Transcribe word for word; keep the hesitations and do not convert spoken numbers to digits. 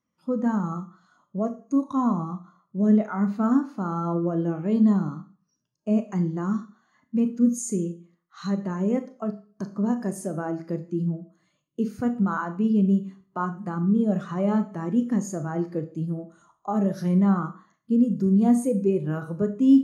huda wattuqa wal afafa wal ghina। ए अल्लाह, मैं तुझसे हदायत और तकवा का सवाल करती हूँ, इफ़्फ़त माबी यानी पाकदामनी और हयादारी का सवाल करती हूँ, और ग़िना यानी दुनिया से बेरग़बती